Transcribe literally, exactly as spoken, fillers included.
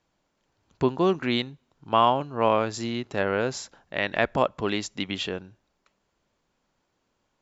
Punggol Green Mount Rosie Terrace and Airport Police Division